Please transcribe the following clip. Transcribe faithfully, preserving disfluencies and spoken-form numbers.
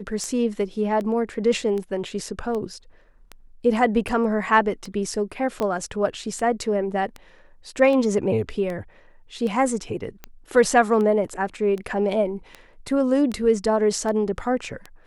to perceive that he had more traditions than she supposed. It had become her habit to be so careful as to what she said to him that, strange as it may appear, she hesitated, for several minutes after he had come in, to allude to his daughter's sudden departure,